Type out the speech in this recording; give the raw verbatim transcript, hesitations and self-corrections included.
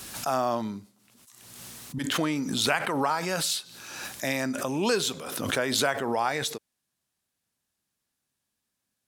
um, between Zacharias and Elizabeth. Okay, Zacharias, the